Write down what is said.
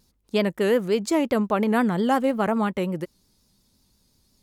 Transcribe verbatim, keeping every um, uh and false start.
எனக்கு veg item பண்ணினா நல்லாவே வர மாட்டேங்குது.